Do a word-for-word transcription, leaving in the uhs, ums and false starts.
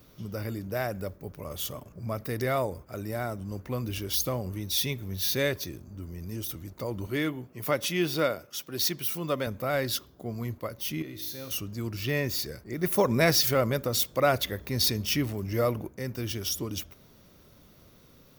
da realidade da população. O material aliado no Plano de Gestão vinte e cinco vinte e sete do ministro Vital do Rego enfatiza os princípios fundamentais como empatia e senso de urgência. Ele fornece ferramentas práticas que incentivam o diálogo entre gestores